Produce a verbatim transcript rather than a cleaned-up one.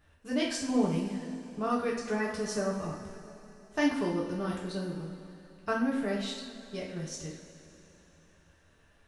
The next morning, Margaret dragged herself up, thankful that the night was over, unrefreshed yet rested.